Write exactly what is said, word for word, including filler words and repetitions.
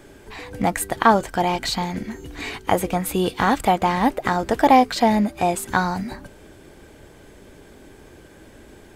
Next, autocorrection. As you can see, after that, autocorrection is on.